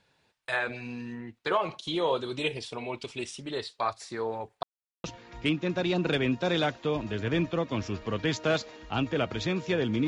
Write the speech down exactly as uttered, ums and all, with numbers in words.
Ehm, però anch'io devo dire che sono molto flessibile e spazio. Que intentarían reventar el acto desde dentro con sus protestas ante la presencia del ministro